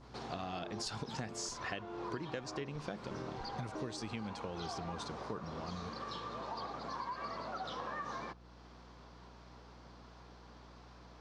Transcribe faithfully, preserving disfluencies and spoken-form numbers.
Uh, and so that's had pretty devastating effect on them. And of course, the human toll is the most important one.